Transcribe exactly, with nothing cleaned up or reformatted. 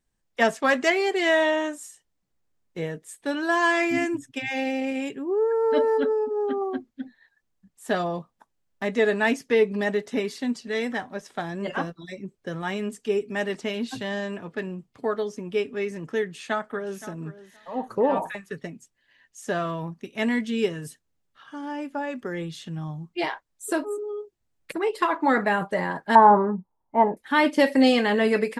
Guess what day it is? It's the Lionsgate. Woo! So I did a nice big meditation today. That was fun. Yeah. The, the Lionsgate meditation opened portals and gateways and cleared chakras, chakras. and oh, cool. all kinds of things. So the energy is high vibrational. Yeah. So can we talk more about that? Um, and hi, Tiffany. And I know you'll be coming